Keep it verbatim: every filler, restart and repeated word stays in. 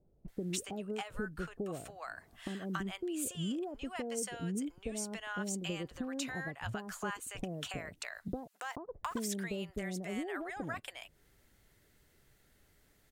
than you ever could before. On N B C, new episodes, new spin-offs, and the return of a classic character. But off-screen, there's been a real reckoning.